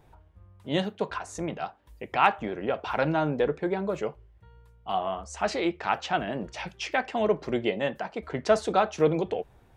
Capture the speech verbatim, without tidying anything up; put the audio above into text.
이 녀석도 같습니다. got you를요 발음 나는 대로 표기한 거죠. 어, 사실 이 gotcha는 착취각형으로 부르기에는 딱히 글자 수가 줄어든 것도 없고